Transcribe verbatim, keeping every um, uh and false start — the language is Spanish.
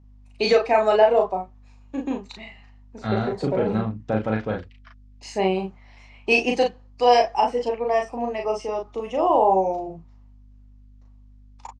Y yo que amo la ropa. Es Ah, perfecto para súper, mí. ¿no? Tal para cual. Sí. ¿Y, y tú, tú has hecho alguna vez como un negocio tuyo o...?